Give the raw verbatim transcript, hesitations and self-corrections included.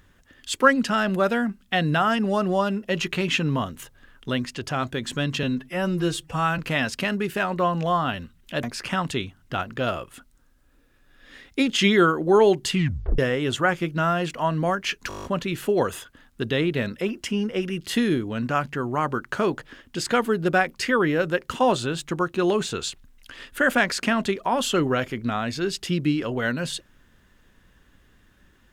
Springtime weather and nine one one Education Month. Links to topics mentioned in this podcast can be found online at knox county dot gov. Each year, World Tea Day is recognized on March twenty-fourth, the date in eighteen eighty-two when Doctor Robert Koch discovered the bacteria that causes tuberculosis. Fairfax County also recognizes T B awareness